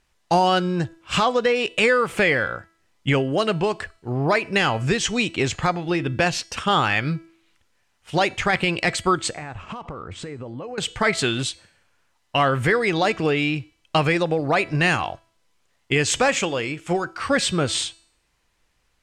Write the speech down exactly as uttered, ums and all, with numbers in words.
on holiday airfare. You'll want to book right now. This week is probably the best time. Flight tracking experts at Hopper say the lowest prices are very likely available right now, especially for Christmas